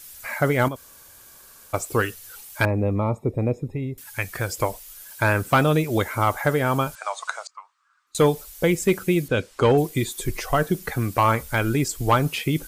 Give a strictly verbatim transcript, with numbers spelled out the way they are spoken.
Heavy armor plus three, and then master tenacity and curse door. And finally, we have heavy armor and also curse door. So basically, the goal is to try to combine at least one chip